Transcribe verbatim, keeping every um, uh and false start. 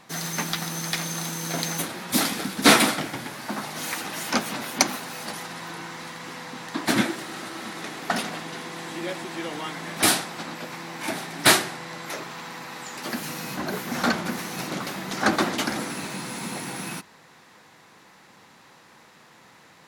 See, that's what you don't want to have.